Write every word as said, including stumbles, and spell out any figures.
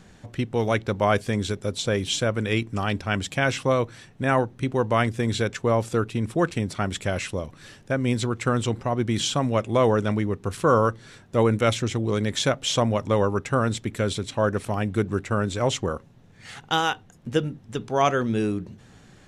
People like to buy things at, let's say, seven, eight, nine times cash flow. Now people are buying things at twelve, thirteen, fourteen times cash flow. That means the returns will probably be somewhat lower than we would prefer, though investors are willing to accept somewhat lower returns because it's hard to find good returns elsewhere. Uh, the the broader mood